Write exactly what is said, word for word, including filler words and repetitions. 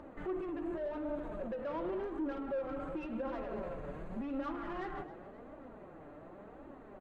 Putting the phone, the Domino's number on speed dial. We now have